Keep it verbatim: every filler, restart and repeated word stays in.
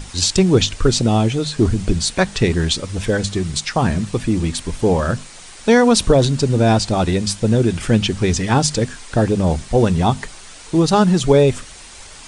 distinguished personages who had been spectators of the fair student's triumph a few weeks before. There was present in the vast audience the noted French ecclesiastic, Cardinal Polignac, who was on his way